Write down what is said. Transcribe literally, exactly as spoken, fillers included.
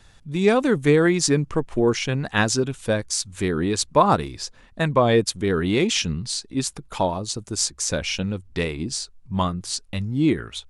The other varies in proportion as it affects various bodies, and by its variations is the cause of the succession of days, months, and years.